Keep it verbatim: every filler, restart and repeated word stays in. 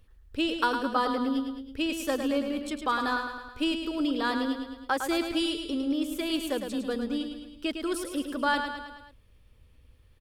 फ्ही अग्ग बालनी, फ्ही सगले बिच्च पाना, फ्ही धूनी लानी, असें फ्ही इन्नी स्हेई सब्जी बनदी के तुस इक बार